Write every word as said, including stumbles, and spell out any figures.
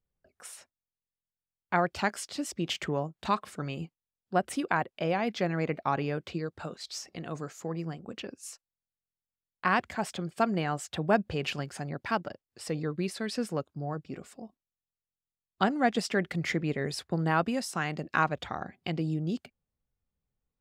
Our text-to-speech tool, Talk For Me, lets you add A I-generated audio to your posts in over forty languages. Add custom thumbnails to web page links on your Padlet so your resources look more beautiful. Unregistered contributors will now be assigned an avatar and a unique